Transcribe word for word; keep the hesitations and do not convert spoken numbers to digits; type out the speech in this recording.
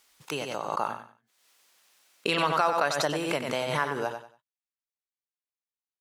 tietoakaan. Ilman kaukaista liikenteen hälyä